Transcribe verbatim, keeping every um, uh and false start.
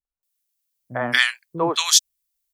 And those